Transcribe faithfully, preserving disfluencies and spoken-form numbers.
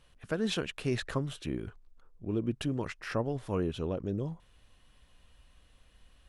If any such case comes to you, will it be too much trouble for you to let me know?